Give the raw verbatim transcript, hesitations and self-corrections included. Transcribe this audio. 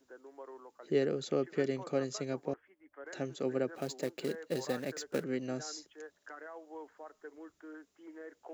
He had also appeared in court in Singapore times over the past decade as an expert witness.